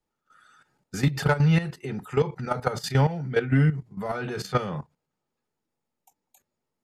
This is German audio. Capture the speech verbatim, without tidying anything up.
Sie trainiert im Club Natation Melun Val de Seine.